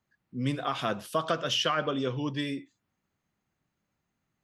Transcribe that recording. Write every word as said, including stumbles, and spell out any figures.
من أحد، فقط الشعب اليهودي